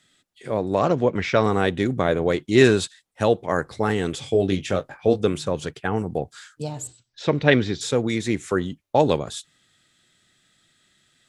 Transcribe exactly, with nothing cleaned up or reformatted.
A lot of what Michelle and I do, by the way, is help our clients hold each other, hold themselves accountable. Yes. Sometimes it's so easy for all of us